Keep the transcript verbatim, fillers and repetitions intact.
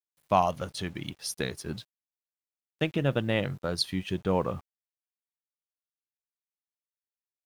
father-to-be stated, thinking of a name for his future daughter.